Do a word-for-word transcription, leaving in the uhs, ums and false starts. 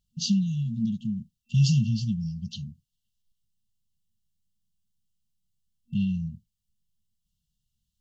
하시는 분들이 좀 계시긴 계시나 보네요. 그쵸? 예.